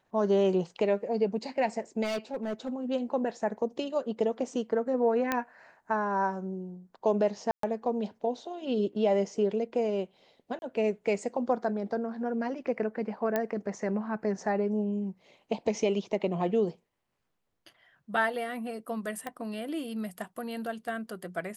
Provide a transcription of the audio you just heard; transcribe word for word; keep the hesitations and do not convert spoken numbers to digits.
Oye, Eglis, creo que, oye, muchas gracias. Me ha hecho, me ha hecho muy bien conversar contigo y creo que sí, creo que voy a, a, mm, conversar con mi esposo y, y a decirle que, bueno, que, que ese comportamiento no es normal y que creo que ya es hora de que empecemos a pensar en un especialista que nos ayude. Vale, Ángel, conversa con él y me estás poniendo al tanto, ¿te parece?